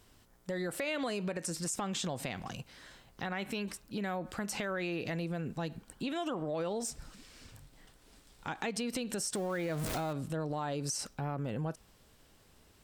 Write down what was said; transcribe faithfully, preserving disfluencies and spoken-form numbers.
They're your family, but it's a dysfunctional family. And I think, you know, Prince Harry and even like, even though they're royals, I, I do think the story of, of their lives um, and what